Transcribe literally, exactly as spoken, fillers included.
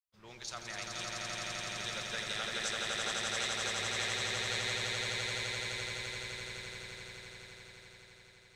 लोगों के सामने आएंगी। मुझे लगता है कि यहाँ